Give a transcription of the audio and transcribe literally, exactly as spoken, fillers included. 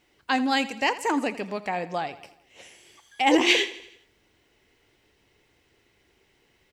I'm like, that sounds like a book I would like. And I,